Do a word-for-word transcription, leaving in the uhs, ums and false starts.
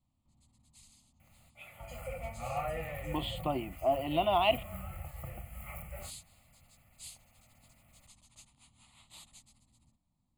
بص طيب اللي انا عارف